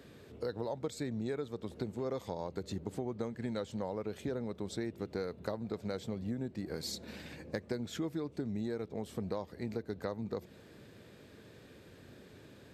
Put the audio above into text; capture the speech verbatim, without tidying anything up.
Ek wil amper sê meer as wat ons tevore gehad het. Jy byvoorbeeld dink aan die nasionale regering wat ons het wat 'n Government of National Unity is. Ek dink soveel te meer dat ons vandag eintlik 'n Government of